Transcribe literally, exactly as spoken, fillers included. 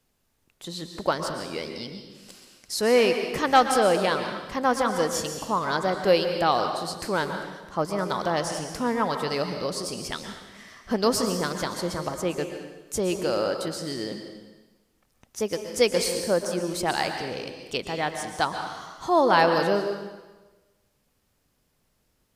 就是不管什么原因。所以看到这样，看到这样子的情况，然后再对应到就是突然跑进到脑袋的事情，突然让我觉得有很多事情想，很多事情想讲，所以想把这个这个就是这个这个时刻记录下来给给大家知道。后来我就